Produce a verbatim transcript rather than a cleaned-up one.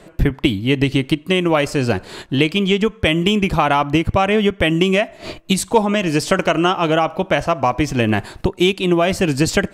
Fifty, ये देखिए कितने इनवॉइसेस हैं। लेकिन ये जो पेंडिंग दिखा रहा है, आप देख पा रहे हो ये पेंडिंग है, इसको हमें रजिस्टर्ड करना अगर आपको पैसा वापस लेना है। तो एक इनवॉइस रजिस्टर्ड